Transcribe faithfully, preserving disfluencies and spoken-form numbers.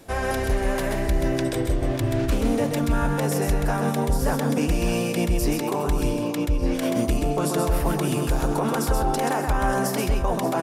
Ndipo zofunika koma zotera pansi